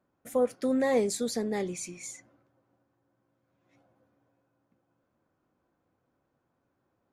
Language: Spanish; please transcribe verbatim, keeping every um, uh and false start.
fortuna en sus análisis.